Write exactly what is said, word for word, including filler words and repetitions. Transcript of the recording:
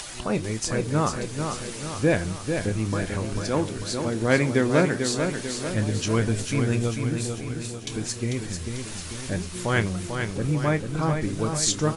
Playmates had not. Then, that he might help his elders by writing their letters and enjoy the feeling of youth this gave him. And finally, that he might copy what struck